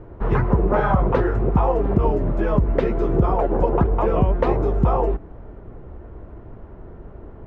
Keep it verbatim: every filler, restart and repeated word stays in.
Around here, I don't know them niggas, I don't fuck with them niggas, I don't